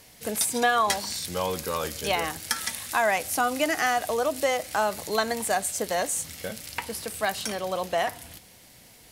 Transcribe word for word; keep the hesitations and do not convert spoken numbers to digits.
You can smell. Smell the garlic ginger. Yeah. All right, so I'm gonna add a little bit of lemon zest to this. Okay. Just to freshen it a little bit.